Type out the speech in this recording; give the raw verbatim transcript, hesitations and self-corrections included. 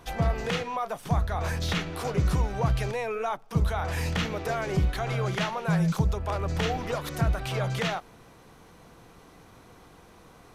マダファカしっくりくるわけねえラップか未だに怒りはやまない言葉の暴力叩き上げ